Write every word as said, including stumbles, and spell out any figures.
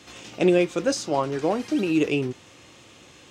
Anyway, for this one, you're going to need a